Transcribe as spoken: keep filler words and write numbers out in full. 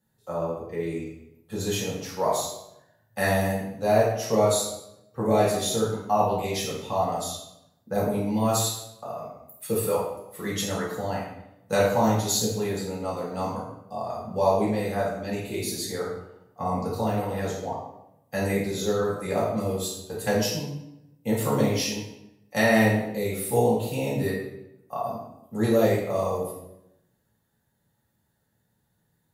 of a position of trust. And that trust provides a certain obligation upon us that we must uh, fulfill for each and every client. That client just simply isn't another number. Uh, while we may have many cases here, um, the client only has one, and they deserve the utmost attention, information, and a full and candid uh, relay of